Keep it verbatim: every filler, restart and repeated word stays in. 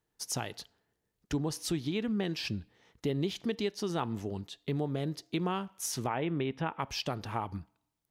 Zeit. Du musst zu jedem Menschen, der nicht mit dir zusammen wohnt, im Moment immer zwei Meter Abstand haben.